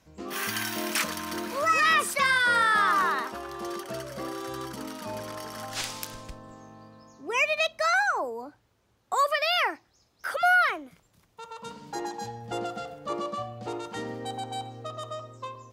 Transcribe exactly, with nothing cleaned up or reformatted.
Where did it go? Over there! Come on!